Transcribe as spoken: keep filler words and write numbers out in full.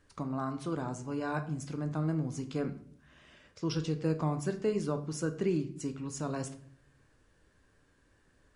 lancu razvoja instrumentalne muzike. Slušat ćete koncerte iz opusa tri ciklusa Lest